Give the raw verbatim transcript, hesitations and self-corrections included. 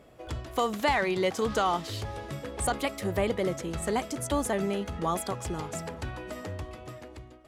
for very little dosh. Subject to availability. Selected stores only while stocks last.